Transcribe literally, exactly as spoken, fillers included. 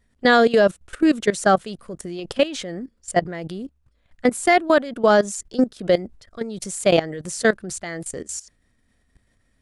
"Now you have proved yourself equal to the occasion," said Maggie, "and said what it was incumbent on you to say under the circumstances."